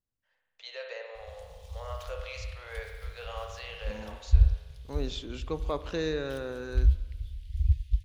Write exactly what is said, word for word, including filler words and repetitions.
Puis là, ben, mon, mon entreprise peut, peut grandir euh, comme ça. Oui, je, je comprends. Après, euh,